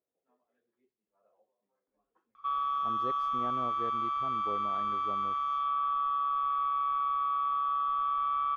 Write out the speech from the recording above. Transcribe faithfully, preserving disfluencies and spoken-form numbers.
Am sechsten Januar werden die Tannenbäume eingesammelt.